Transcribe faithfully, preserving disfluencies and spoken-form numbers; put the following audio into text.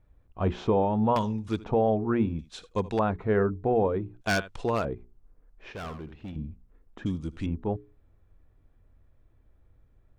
I saw among the tall reeds a black-haired boy at play, shouted he to the people.